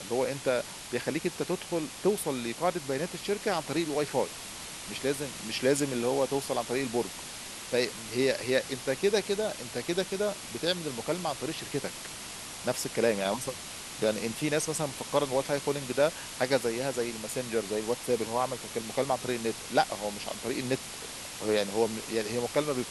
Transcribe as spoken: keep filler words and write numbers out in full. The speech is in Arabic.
اللي هو أنت بيخلّيك أنت تدخل توصل لقاعدة بيانات الشركة عن طريق الWiFi، مش لازم مش لازم اللي هو توصل عن طريق البُرج. فهي هي أنت كده، كده أنت كده، كده بتعمل المكالمة عن طريق شركتك، نفس الكلام. يعني مثلًا يعني إن في ناس مثلًا مفكّرة إن الWiFi calling ده حاجة زيّها زي الماسنجر، زي الWhatsApp، اللي هو عمل ك المكالمة عن طريق النت. لأ، هو مش عن طريق النت، هو يعني هو م يعني هي مكالمة ب